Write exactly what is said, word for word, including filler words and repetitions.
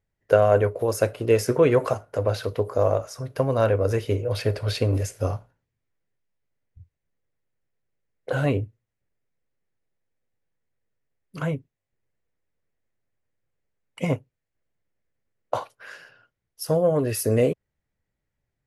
た旅行先ですごい良かった場所とか、そういったものあればぜひ教えてほしいんですが。はい。はい。ええ。あ、そうですね。